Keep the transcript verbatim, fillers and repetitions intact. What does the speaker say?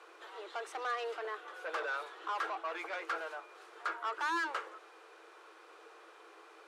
Okay, pagsamahin ko na. Isa na lang? Opo. Sorry ka, isa na lang. O, Kang.